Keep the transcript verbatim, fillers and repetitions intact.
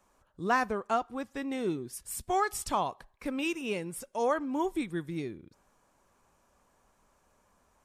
Lather up with the news, sports talk, comedians, or movie reviews.